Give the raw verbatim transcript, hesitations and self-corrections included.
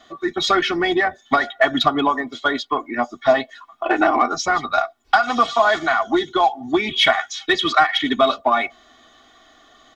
For social media, like every time you log into Facebook, you have to pay. I don't know, I like the sound of that. At number five now, we've got WeChat. This was actually developed by